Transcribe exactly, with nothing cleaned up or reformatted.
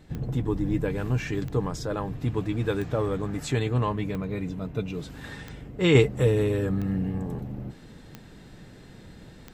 tipo di vita che hanno scelto, ma sarà un tipo di vita dettato da condizioni economiche magari svantaggiose. E ehm,